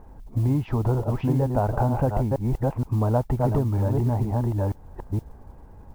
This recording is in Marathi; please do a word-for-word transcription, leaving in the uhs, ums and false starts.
मी शोधत असलेल्या तारखांसाठी मला तिकीट मिळाली नाही.